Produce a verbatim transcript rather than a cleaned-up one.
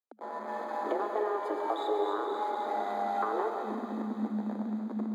devatenáct set osmnáct. Ano.